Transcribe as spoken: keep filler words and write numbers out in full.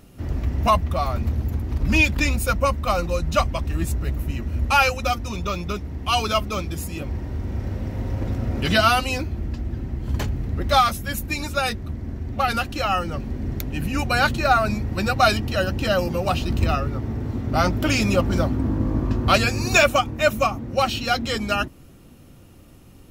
Popcorn. Me think say Popcorn go drop back your respect for you. I would have done, done, done I would have done the same. You get what I mean? Because this thing is like buying a car now. If you buy a car and when you buy the car, your car will wash the car now. And clean you up, you know. And you never ever wash it again now.